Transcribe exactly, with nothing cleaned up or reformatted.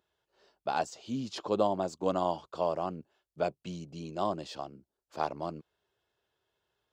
و از هیچ کدام از گناهکاران و بیدینانشان فرمان